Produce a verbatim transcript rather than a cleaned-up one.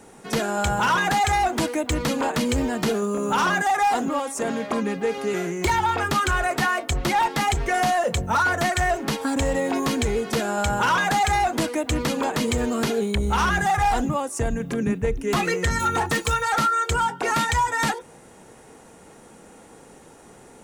Ja arere bukete tunga ina jo arere anwa senu tune deke yalo me mona re jai ye deke arere arere ngune ja arere bukete tunga ina ngoni arere anwa senu tune deke amite amate kona